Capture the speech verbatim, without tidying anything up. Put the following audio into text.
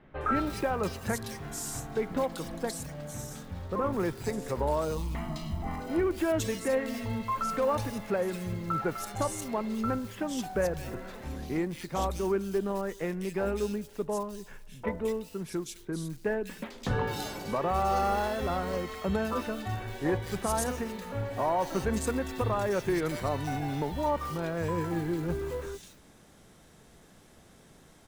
In Dallas, Texas, they talk of sex, but only think of oil. New Jersey dames go up in flames if someone mentions bed. In Chicago, Illinois, any girl who meets a boy giggles and shoots him dead. But I like America, its society offers infinite variety, and come what may,